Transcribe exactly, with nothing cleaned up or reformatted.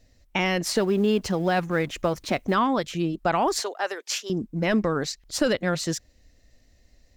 And so we need to leverage both technology, but also other team members so that nurses